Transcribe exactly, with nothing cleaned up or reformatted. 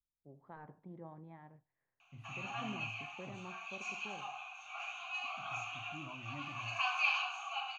pujar, tironear, pero es como si fuera más fuerte que él. Sí, obviamente,